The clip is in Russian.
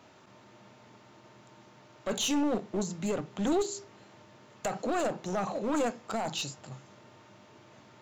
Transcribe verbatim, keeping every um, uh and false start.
Почему у Сбер Плюс такое плохое качество?